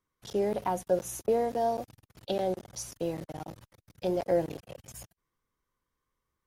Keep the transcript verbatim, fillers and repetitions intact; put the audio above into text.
appeared as both Spearville and Spearville in the early days.